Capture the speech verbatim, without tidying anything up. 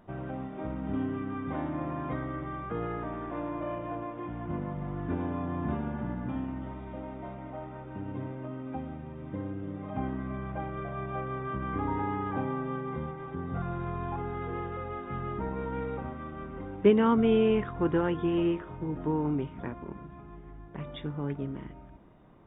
به نام خدای خوب و مهربون. بچه های من،